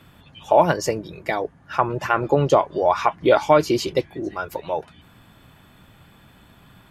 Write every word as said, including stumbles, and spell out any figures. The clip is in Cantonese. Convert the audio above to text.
可行性研究、勘探工作和合約開始前的顧問服務